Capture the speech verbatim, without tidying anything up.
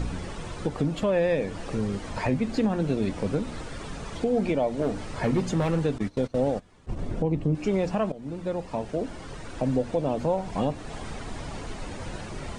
또 근처에 그 갈비찜 하는 데도 있거든? 소옥이라고 갈비찜 하는 데도 있어서 거기 둘 중에 사람 없는 데로 가고 밥 먹고 나서 아